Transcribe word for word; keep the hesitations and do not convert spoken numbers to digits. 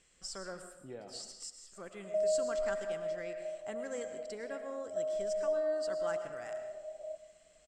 sort of, yeah. there's so much Catholic imagery, and really, like Daredevil, like his colors are black and red.